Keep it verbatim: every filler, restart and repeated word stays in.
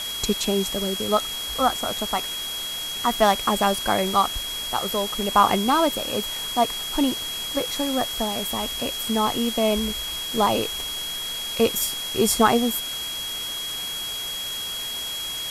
to change the way they look, all that sort of stuff. Like, I feel like as I was growing up, that was all coming about, and nowadays, like, honey, literally lip filler is like, it's not even like, it's it's not even